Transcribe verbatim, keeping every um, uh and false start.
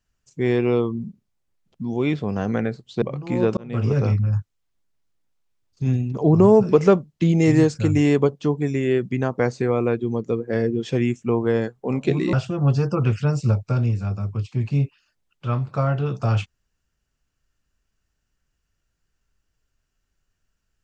फिर अम, वही सुना है मैंने सबसे, बाकी उनो ज्यादा तो नहीं बढ़िया पता। गेम है। हम्म उनो हाँ भाई, मतलब ठीक टीनेजर्स के था। लिए, बच्चों के लिए, बिना पैसे वाला, जो मतलब है, जो शरीफ लोग हैं उनके लिए। उनो ताश में मुझे तो डिफरेंस लगता नहीं ज्यादा कुछ, क्योंकि ट्रम्प कार्ड ताश